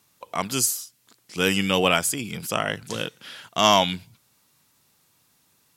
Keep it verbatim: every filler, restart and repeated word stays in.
I'm just letting you know what I see. I'm sorry, but um,